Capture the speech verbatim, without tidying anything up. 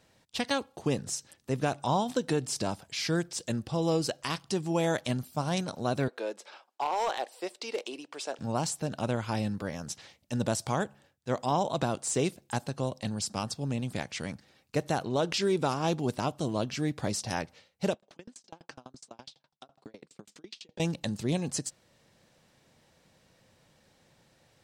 Check out Quince. They've got all the good stuff, shirts and polos, activewear, and fine leather goods, all at fifty to eighty percent less than other high-end brands. And the best part? They're all about safe, ethical, and responsible manufacturing. Get that luxury vibe without the luxury price tag. Hit up quince.com slash upgrade for free shipping and three sixty